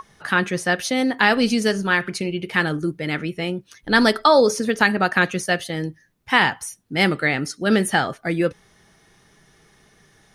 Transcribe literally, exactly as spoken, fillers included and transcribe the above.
contraception, I always use that as my opportunity to kind of loop in everything. And I'm like, oh, since we're talking about contraception, P A P S, mammograms, women's health, are you a